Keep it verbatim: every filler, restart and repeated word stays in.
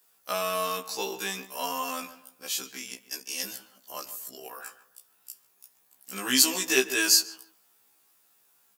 Uh, clothing on, that should be an in, on floor. And the reason we did this